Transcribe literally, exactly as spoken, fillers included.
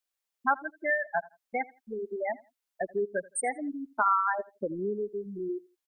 publisher of Step Media, a group of seventy-five community news